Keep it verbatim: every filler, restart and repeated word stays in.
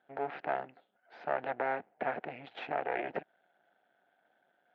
گفتن سال بعد تحت هیچ شرایطی